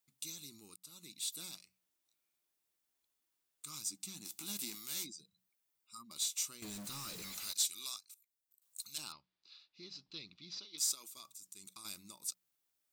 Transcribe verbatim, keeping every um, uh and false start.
get more done each day. Guys, again, it's bloody amazing how much training and diet impacts your life. Now, here's the thing. If you set yourself up to think, I am not